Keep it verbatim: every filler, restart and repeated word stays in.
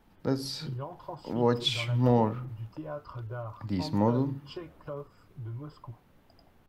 Let's watch more this model. Tchekhov de Moscou.